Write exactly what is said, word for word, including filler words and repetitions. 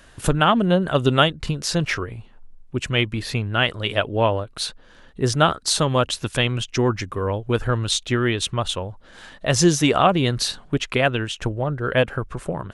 Phenomenon of the nineteenth century, which may be seen nightly at Wallack's, is not so much the famous Georgia girl with her mysterious muscle, as is the audience which gathers to wonder at her performance.